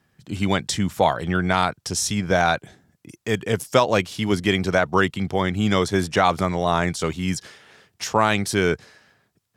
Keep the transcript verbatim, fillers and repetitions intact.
he went too far, and you're not to see that. It, it felt like he was getting to that breaking point. He knows his job's on the line, so he's trying to